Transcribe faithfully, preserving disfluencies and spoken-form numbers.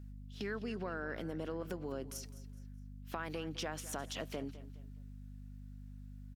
Here we were in the middle of the woods, finding just such a thin